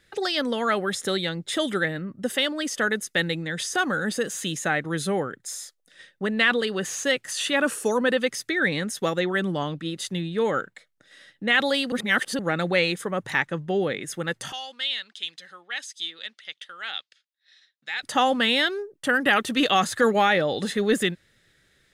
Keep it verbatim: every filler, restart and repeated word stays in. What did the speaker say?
Natalie and Laura were still young children, the family started spending their summers at seaside resorts. When Natalie was six, she had a formative experience while they were in Long Beach, New York. Natalie was about to run away from a pack of boys when a tall man came to her rescue and picked her up. That tall man turned out to be Oscar Wilde, who was in